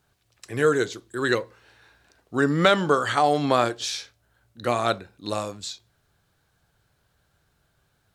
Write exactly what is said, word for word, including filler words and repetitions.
And here it is. Here we go. Remember how much God loves